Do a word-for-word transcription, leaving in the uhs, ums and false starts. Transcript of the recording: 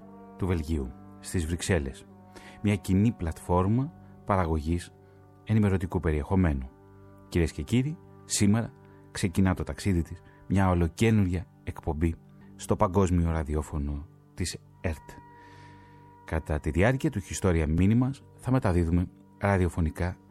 του Βελγίου, στις Βρυξέλλες. Μια κοινή πλατφόρμα παραγωγής ενημερωτικού περιεχομένου. Κυρίες και κύριοι, σήμερα ξεκινά το ταξίδι της μια ολοκαίνουργια εκπομπή στο παγκόσμιο ραδιόφωνο της ΕΡΤ. Κατά τη διάρκεια του Historia Minimas θα μεταδίδουμε ραδιοφωνικά